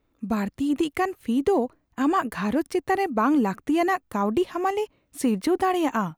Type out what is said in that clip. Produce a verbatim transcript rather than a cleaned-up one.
ᱵᱟᱹᱲᱛᱤ ᱤᱫᱤᱜ ᱠᱟᱱ ᱯᱷᱤ ᱫᱚ ᱟᱢᱟᱜ ᱜᱷᱟᱨᱚᱸᱡᱽ ᱪᱮᱛᱟᱱ ᱨᱮ ᱵᱟᱝ ᱞᱟᱹᱠᱛᱤᱭᱟᱱᱟᱜ ᱠᱟᱹᱣᱰᱤ ᱦᱟᱢᱟᱞᱮ ᱥᱤᱨᱡᱟᱹᱣ ᱫᱟᱲᱮᱭᱟᱜᱼᱟ ᱾